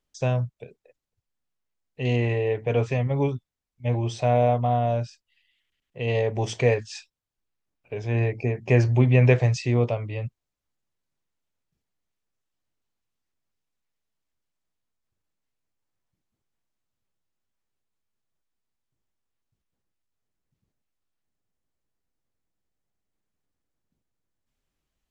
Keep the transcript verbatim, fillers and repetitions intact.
Está, eh, pero sí, a mí me, gu- me gusta más eh, Busquets, ese que, que es muy bien defensivo también.